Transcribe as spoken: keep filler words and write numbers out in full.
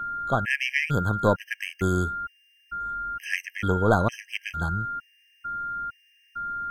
ก่อนเห็นทำตัวดีรู้แหละว่านั้น